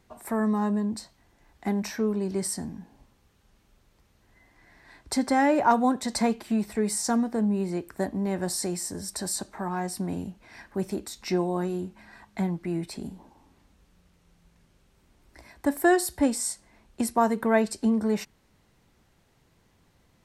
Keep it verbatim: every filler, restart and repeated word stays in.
for a moment and truly listen. Today I want to take you through some of the music that never ceases to surprise me with its joy and beauty. The first piece is by the great English